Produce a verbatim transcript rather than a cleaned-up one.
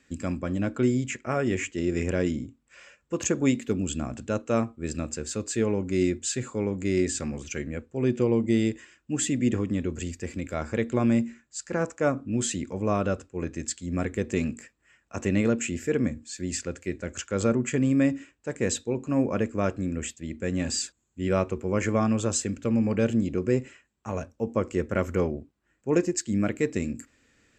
kampaň na klíč a ještě ji vyhrají. Potřebují k tomu znát data, vyznat se v sociologii, psychologii, samozřejmě politologii, musí být hodně dobří v technikách reklamy, zkrátka musí ovládat politický marketing. A ty nejlepší firmy s výsledky takřka zaručenými také spolknou adekvátní množství peněz. Bývá to považováno za symptom moderní doby, ale opak je pravdou. Politický marketing